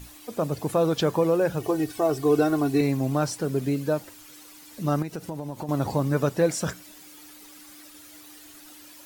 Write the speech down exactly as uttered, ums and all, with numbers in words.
עוד פעם, בתקופה הזאת שהכל הולך, הכל נתפס, גורדנה מדהים, הוא מאסטר בבילדאפ, מעמיד עצמו במקום הנכון, מבטל שחק...